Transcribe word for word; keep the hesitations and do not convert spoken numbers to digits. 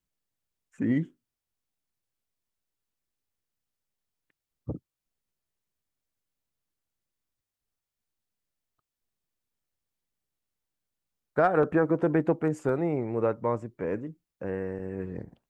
Sim. Cara, pior que eu também tô pensando em mudar de mousepad. É...